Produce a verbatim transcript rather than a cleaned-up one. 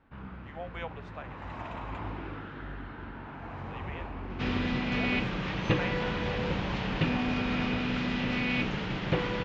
You won't be able to stand. Amen. Stand.